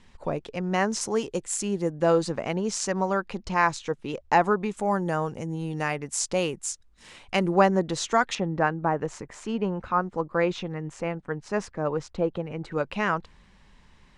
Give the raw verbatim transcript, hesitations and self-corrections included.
earthquake immensely exceeded those of any similar catastrophe ever before known in the United States, and when the destruction done by the succeeding conflagration in San Francisco is taken into account,